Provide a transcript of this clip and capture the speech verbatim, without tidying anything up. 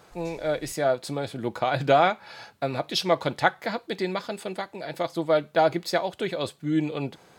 äh, ist ja zum Beispiel lokal da. Ähm, habt ihr schon mal Kontakt gehabt mit den Machern von Wacken? Einfach so, weil da gibt es ja auch durchaus Bühnen und